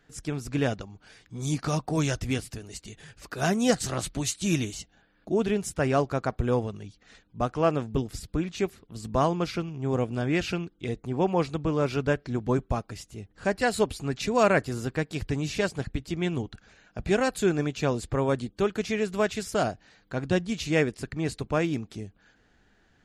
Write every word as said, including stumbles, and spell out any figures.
взглядом. «Никакой ответственности! Вконец распустились!» Кудрин стоял как оплеванный. Бакланов был вспыльчив, взбалмошен, неуравновешен, и от него можно было ожидать любой пакости. Хотя, собственно, чего орать из-за каких-то несчастных пяти минут? Операцию намечалось проводить только через два часа, когда дичь явится к месту поимки.